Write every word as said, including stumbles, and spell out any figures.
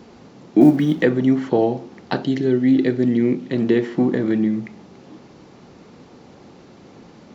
Ubi Avenue four Artillery Avenue and Defu Avenue